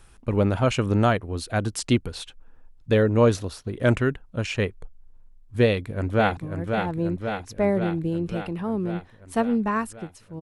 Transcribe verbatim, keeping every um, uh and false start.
but when the hush of the night was at its deepest, there noiselessly entered a shape, vague and vague and vague and vague, spared in being taken home, and seven baskets full.